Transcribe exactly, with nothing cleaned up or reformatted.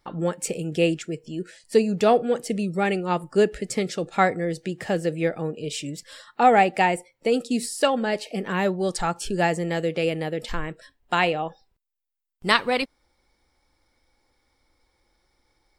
want to engage with you. So you don't want to be running off good potential partners because of your own issues. All right, guys, thank you so much. And I will talk to you guys another day, another time. Bye, y'all. Not ready.